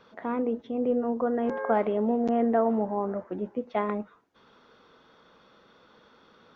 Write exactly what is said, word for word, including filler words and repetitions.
kandi ikindi nubwo nayitwariyemo umwenda w'umuhondo ku giti cyanjye